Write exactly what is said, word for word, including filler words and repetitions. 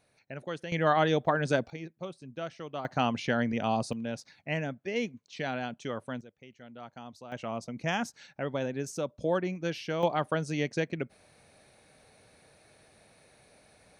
And, of course, thank you to our audio partners at post industrial dot com sharing the awesomeness. And a big shout-out to our friends at patreon dot com slash awesomecast. Everybody that is supporting the show, our friends, the executive